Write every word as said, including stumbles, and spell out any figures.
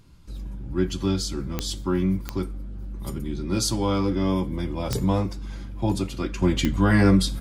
ridgeless or no spring clip. I've been using this a while ago, maybe last month. Holds up to like twenty-two grams.